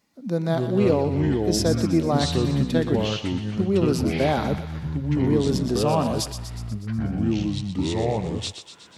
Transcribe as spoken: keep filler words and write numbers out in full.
then that then wheel, that wheel is said to be lacking in integrity. The wheel isn't bad. The wheel isn't dishonest. The wheel isn't dishonest.